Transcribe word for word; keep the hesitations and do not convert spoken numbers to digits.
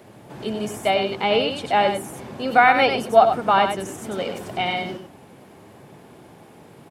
in this day and age, as the environment is what provides us to live, and